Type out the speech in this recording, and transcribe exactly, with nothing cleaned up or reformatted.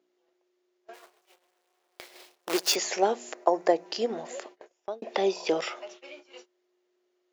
Вячеслав Алдакимов, фантазер.